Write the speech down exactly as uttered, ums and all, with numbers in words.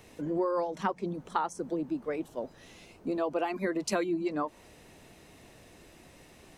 world. How can you possibly be grateful? You know, but I'm here to tell you, you know,